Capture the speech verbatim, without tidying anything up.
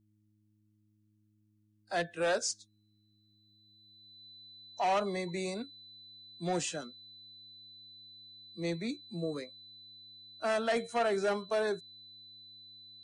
at rest or may be in motion, may be moving. Uh, like for example, if